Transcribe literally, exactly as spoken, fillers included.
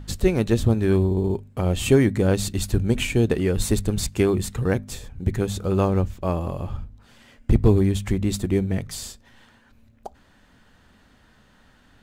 First thing I just want to uh, show you guys is to make sure that your system scale is correct, because a lot of uh, people who use three D Studio Max